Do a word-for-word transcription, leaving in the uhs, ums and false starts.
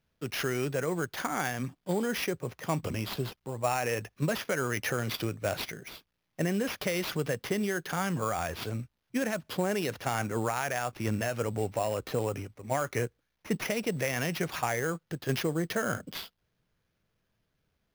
true that over time, ownership of companies has provided much better returns to investors. And in this case, with a ten-year time horizon, you would have plenty of time to ride out the inevitable volatility of the market to take advantage of higher potential returns.